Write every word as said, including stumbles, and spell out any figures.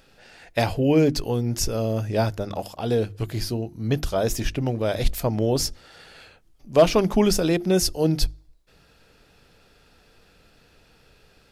erholt und äh, ja, dann auch alle wirklich so mitreißt. Die Stimmung war ja echt famos. War schon ein cooles Erlebnis und